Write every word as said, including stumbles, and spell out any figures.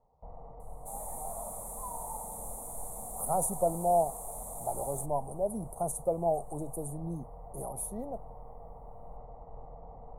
principalement, malheureusement à mon avis, principalement aux États-Unis et en Chine,